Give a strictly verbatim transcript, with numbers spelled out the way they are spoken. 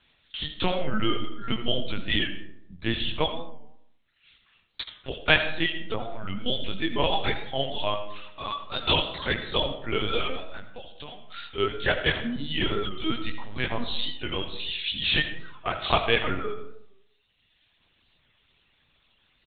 quittant le, le monde des, des vivants pour passer dans le monde des morts et prendre un, un, un autre exemple euh, important euh, qui a permis euh, de découvrir un site là aussi figé à travers le